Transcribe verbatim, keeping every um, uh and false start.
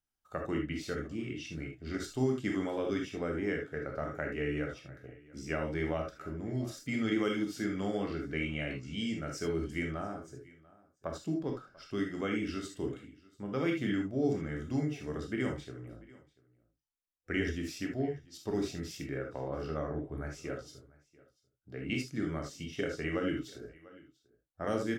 «Какой бессердечный, жестокий вы молодой человек, этот Аркадий Аверченко. Взял да и воткнул в спину революции ножик, да и не один, а целых двенадцать. Поступок, что и говорить, жестокий. Но давайте любовно и вдумчиво разберемся в нем. Прежде всего, спросим себя, положа руку на сердце. Да есть ли у нас сейчас революция? Разве